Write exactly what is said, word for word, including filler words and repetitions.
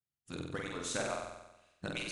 the regular setup. That means